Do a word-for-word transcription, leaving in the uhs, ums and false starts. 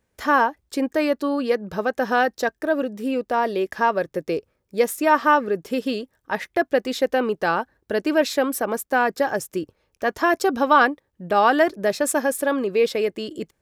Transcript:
थ चिन्तयतु यत् भवतः चक्रवृद्धियुता लेखा वर्तते, यस्याः वृद्धिः अष्टप्रतिशतमिता प्रतिवर्षं समस्ता च अस्ति, तथा च भवान् डालर् दशसहस्रं निवेशयति इति।